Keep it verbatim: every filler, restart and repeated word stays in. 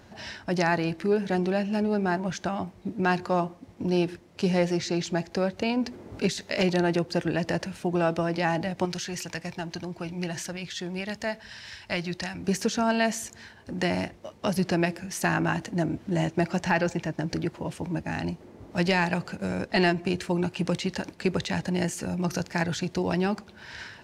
A gyár épül rendületlenül, már most a márka név kihelyezése is megtörtént, és egyre nagyobb területet foglal be a gyár, de pontos részleteket nem tudunk, hogy mi lesz a végső mérete. Egy üzem biztosan lesz, de az ütemek számát nem lehet meghatározni, tehát nem tudjuk, hol fog megállni. A gyárak en em pét fognak kibocsátani, ez magzatkárosító anyag.